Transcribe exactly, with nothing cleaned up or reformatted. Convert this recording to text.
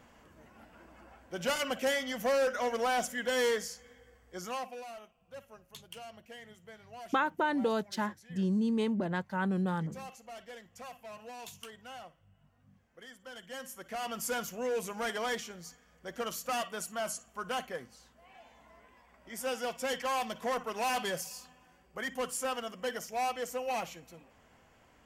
The John McCain you've heard over the last few days is an awful lot different from the John McCain who's been in Washington. Kpakpando ọcha dị n'ime mgbanaka anụnụ anụnụ. He talks about getting tough on Wall Street now, but he's been against the common sense rules and regulations that could have stopped this mess for decades. He says he'll take on the corporate lobbyists, but he put seven of the biggest lobbyists in Washington